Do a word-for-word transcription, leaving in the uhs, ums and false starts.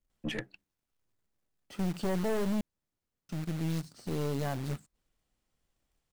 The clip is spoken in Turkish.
Türkiye'de öyle çünkü biz e, yani